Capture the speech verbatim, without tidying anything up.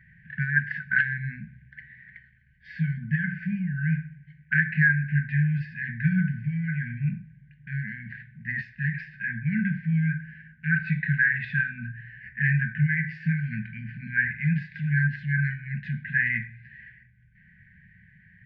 But, um, so therefore, I can produce a good volume out of this text, a wonderful articulation, and a great sound of my instruments when I want to play